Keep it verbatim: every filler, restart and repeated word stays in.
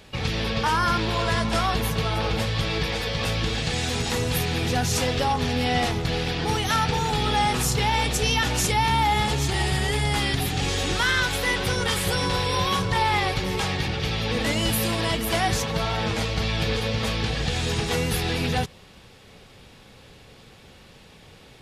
Amulet od zła, zbliżasz się do mnie. Mój amulet świeci jak księżyc. Mam w sercu rysunek, rysunek ze szkła. Gdy zbliżasz